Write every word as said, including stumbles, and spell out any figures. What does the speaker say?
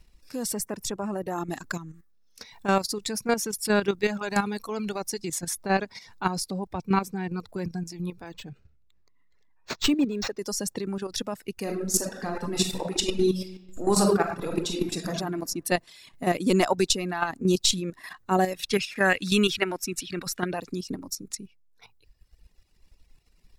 sester třeba hledáme a kam? V současné době hledáme kolem dvacet sester a z toho patnáct na jednotku intenzivní péče. S čím jiným se tyto sestry můžou třeba v I K E M setkat než v obyčejných úvozovkách, které obyčejných, protože každá nemocnice je neobyčejná něčím, ale v těch jiných nemocnicích nebo standardních nemocnicích?